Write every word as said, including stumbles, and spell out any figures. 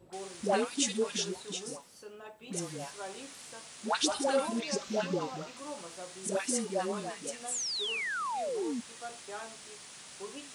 Короче, точно все напиться, свалиться. Можно второй приз главного. Спросил довольно отец.